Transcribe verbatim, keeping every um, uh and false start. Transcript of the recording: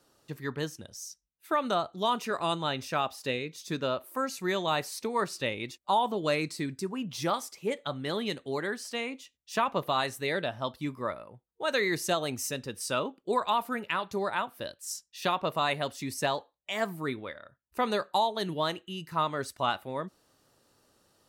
of your business. From the launch your online shop stage to the first real life store stage, all the way to did we just hit a million orders stage? Shopify's there to help you grow. Whether you're selling scented soap or offering outdoor outfits, Shopify helps you sell everywhere. From their all-in-one e-commerce platform